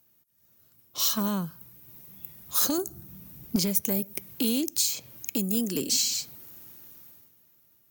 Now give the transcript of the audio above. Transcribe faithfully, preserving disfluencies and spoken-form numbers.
Ha. H, just like age in English.